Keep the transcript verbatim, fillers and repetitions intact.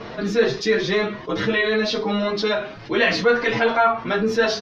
ما تنساش دير جيم وتخلي لنا شي كومونتير. وإلا عجبتك الحلقه ما تنساش